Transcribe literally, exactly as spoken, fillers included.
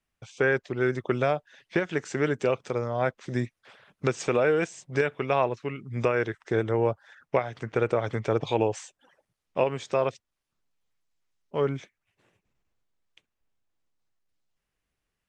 ملفات والليلة دي كلها فيها flexibility أكتر، أنا معاك في دي. بس في الاي او اس دي كلها على طول دايركت كده، اللي هو واحد اتنين تلاتة واحد اتنين تلاتة خلاص. اه مش هتعرف تقول.